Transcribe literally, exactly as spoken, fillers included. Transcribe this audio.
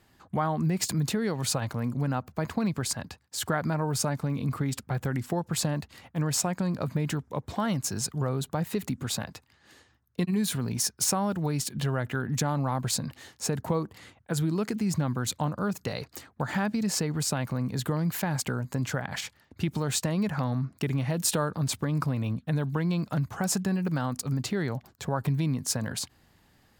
while mixed material recycling went up by twenty percent. Scrap metal recycling increased by thirty-four percent, and recycling of major appliances rose by fifty percent. In a news release, Solid Waste Director John Robertson said, quote, "As we look at these numbers on Earth Day, we're happy to say recycling is growing faster than trash. People are staying at home, getting a head start on spring cleaning, and they're bringing unprecedented amounts of material to our convenience centers."